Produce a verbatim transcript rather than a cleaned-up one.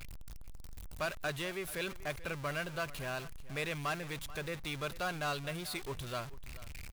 ਪਰ ਅਜੇ ਵੀ film actor ਬਣਨ ਦਾ ਖਿਆਲ ਮੇਰੇ ਮਨ ਵਿਚ ਕਦੇ ਤੀਬਰਤਾ ਨਾਲ ਨਹੀਂ ਸੀ ਉੱਠਦਾ.